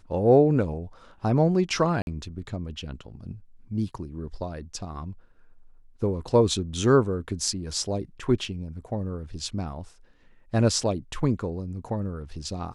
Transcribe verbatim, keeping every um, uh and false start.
"Oh, no, I'm only trying to become a gentleman," meekly replied Tom, though a close observer could see a slight twitching in the corner of his mouth and a slight twinkle in the corner of his eye.